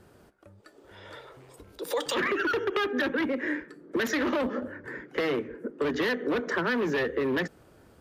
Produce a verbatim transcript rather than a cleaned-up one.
The fourth time. Mexico. Okay, legit. What time is it in Mexico?